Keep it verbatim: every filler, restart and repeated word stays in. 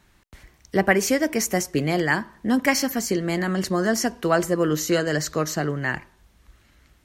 L'aparició d'aquesta espinel·la no encaixa fàcilment amb els models actuals d'evolució de l'escorça lunar.